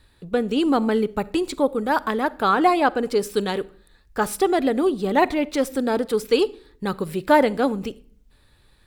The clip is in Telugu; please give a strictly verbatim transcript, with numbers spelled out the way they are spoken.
సిబ్బంది మమ్మల్ని పట్టించుకోకుండా అలా కాలయాపన చేస్తున్నారు. కస్టమర్లను ఎలా ట్రీట్ చేస్తున్నారో చూస్తే నాకు వికారంగా ఉంది.